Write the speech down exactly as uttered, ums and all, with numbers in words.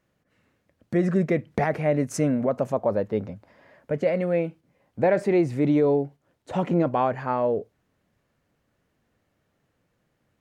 Basically get backhanded saying, what the fuck was I thinking? But yeah, anyway, that was today's video, talking about how